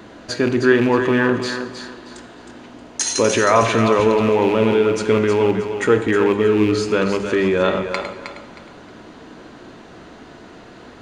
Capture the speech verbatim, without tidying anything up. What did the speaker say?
It's get a degree more clearance, but your options are a little more limited. It's going to be a little trickier with those than with the uh,